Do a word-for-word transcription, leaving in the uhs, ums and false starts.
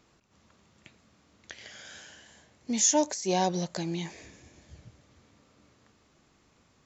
мешок с яблоками